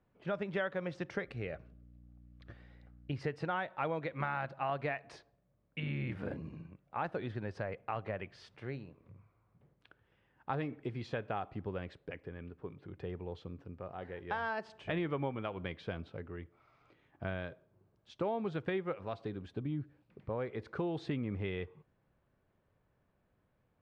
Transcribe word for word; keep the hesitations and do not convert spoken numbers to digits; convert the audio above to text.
Do you not think Jericho missed a trick here? He said, tonight I won't get mad, I'll get even. I thought he was going to say, I'll get extreme. I think if he said that, people then expected him to put him through a table or something, but I get you. Ah, that's true. Any other moment, that would make sense, I agree. Uh, Storm was a favourite of last A W S W. Boy, it's cool seeing him here.